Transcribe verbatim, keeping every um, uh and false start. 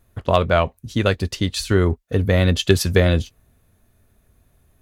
a lot about, he liked to teach through advantage, disadvantage.